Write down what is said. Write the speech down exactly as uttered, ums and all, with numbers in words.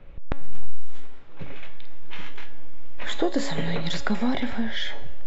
что ты со мной не разговариваешь